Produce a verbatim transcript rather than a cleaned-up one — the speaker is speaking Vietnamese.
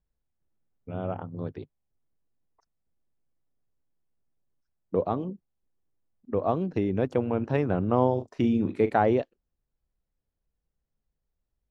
Ra là ăn người tiệm. Đồ Ấn, đồ Ấn thì nói chung em thấy là nó thiên vị cay cay á.